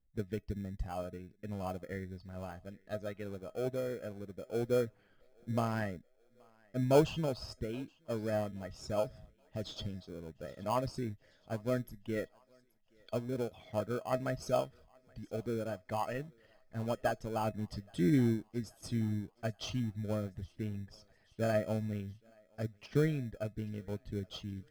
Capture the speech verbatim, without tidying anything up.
the victim mentality in a lot of areas of my life. And as I get a little bit older and a little bit older, my emotional state around myself has changed a little bit. And honestly, I've learned to get a little harder on myself the older that I've gotten. And what that's allowed me to do is to achieve more of the things that I only I dreamed of being able to achieve